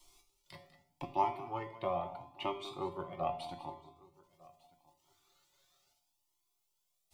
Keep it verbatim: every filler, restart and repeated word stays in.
The black and white dog jumps over an obstacle.